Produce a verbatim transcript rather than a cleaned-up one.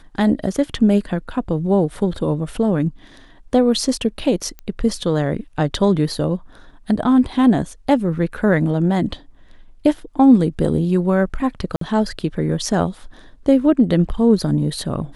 and as if to make her cup of woe full to overflowing, there were Sister Kate's epistolary "I told you so," and Aunt Hannah's ever-recurring lament. If only, Billy, you were a practical housekeeper yourself, they wouldn't impose on you so.